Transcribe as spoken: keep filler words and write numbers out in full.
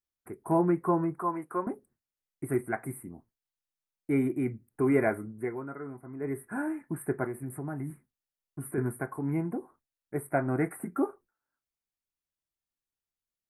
que come y come y come y come y soy flaquísimo. Y, y tuvieras, llego a una reunión familiar y es, ¡ay! Usted parece un somalí. ¿Usted no está comiendo? ¿Está anoréxico?